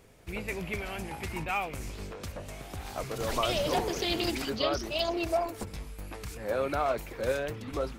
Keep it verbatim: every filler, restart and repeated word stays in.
He said, "Go give me one hundred fifty dollars." I put it on my hey, is that the same dude you just scammed me, bro? Hell nah, cuz. You must